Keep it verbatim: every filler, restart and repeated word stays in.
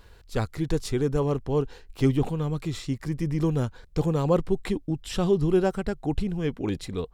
চাকরিটা ছেড়ে দেওয়ার পর কেউ যখন আমাকে স্বীকৃতি দিল না, তখন আমার পক্ষে উৎসাহ ধরে রাখাটা কঠিন হয়ে পড়েছিল।